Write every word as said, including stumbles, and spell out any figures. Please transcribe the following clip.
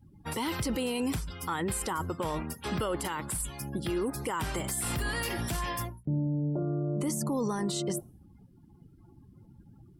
Back to being unstoppable. Botox, you got this. This school lunch is...